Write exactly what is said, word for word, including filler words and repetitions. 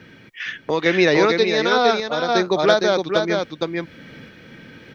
Como que mira, yo no tenía nada, ahora tengo plata, tú también.